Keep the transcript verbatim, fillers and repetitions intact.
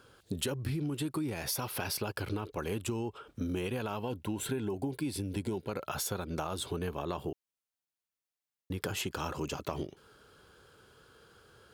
जब भी मुझे कोई ऐसा फैसला करना पड़े जो मेरे अलावा दूसरे लोगों की जिंदगियों पर असरअंदाज होने वाला हो, का शिकार हो जाता हूं।